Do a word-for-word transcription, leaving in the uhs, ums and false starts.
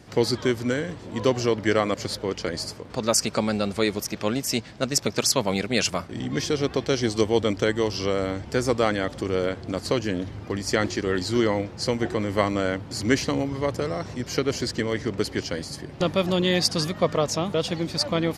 pozytywny i dobrze odbierana przez społeczeństwo. Podlaski komendant wojewódzkiej policji, nadinspektor Sławomir Mierzwa. I myślę, że to też jest dowodem tego, że te zadania, które na co dzień policjanci realizują, są wykonywane z myślą o obywatelach i przede wszystkim o ich bezpieczeństwie. Na pewno nie jest to zwykła praca. Raczej bym się skłaniał